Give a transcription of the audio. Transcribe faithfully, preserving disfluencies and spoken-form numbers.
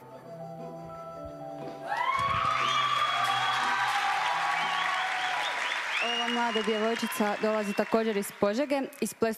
Ova mlada djevojčica dolazi također iz Požege, iz